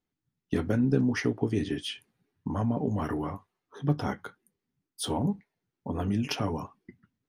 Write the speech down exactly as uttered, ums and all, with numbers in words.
Ja będę musiał powiedzieć: mama umarła, chyba tak. Co? Ona milczała.